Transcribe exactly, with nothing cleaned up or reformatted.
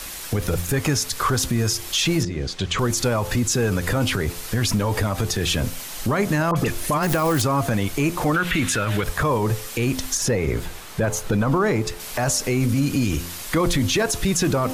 With the thickest, crispiest, cheesiest Detroit-style pizza in the country, there's no competition. Right now, get five dollars off any eight-corner pizza with code eight save. That's the number eight, S A V E. Go to jets pizza dot